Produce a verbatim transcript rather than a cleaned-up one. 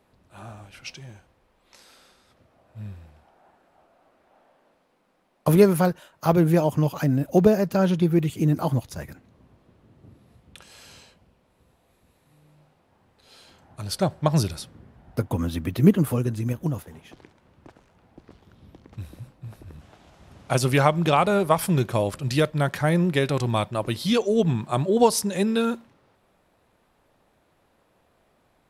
Ah, ich verstehe. Hm. Auf jeden Fall haben wir auch noch eine Oberetage, die würde ich Ihnen auch noch zeigen. Alles klar, machen Sie das. Dann kommen Sie bitte mit und folgen Sie mir unauffällig. Also wir haben gerade Waffen gekauft und die hatten da keinen Geldautomaten. Aber hier oben, am obersten Ende